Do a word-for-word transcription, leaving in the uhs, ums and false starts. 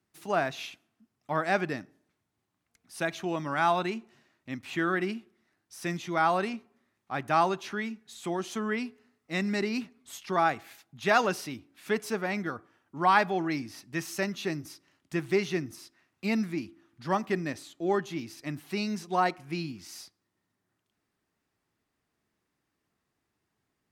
flesh are evident. Sexual immorality, impurity, sensuality, idolatry, sorcery, enmity, strife, jealousy, fits of anger, rivalries, dissensions, divisions, envy, drunkenness, orgies, and things like these.